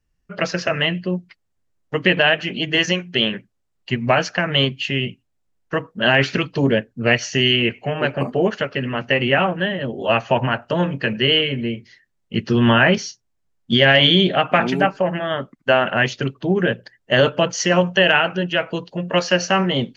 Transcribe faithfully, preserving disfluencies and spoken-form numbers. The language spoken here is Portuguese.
processamento, propriedade e desempenho, que basicamente pro- a estrutura vai ser como é Opa, composto aquele material, né? A forma atômica dele e tudo mais. E aí, a partir da hum, forma da a estrutura, ela pode ser alterada de acordo com o processamento.